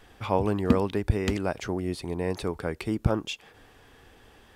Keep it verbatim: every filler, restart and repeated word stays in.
hole in your L D P E lateral using an Antelco key punch.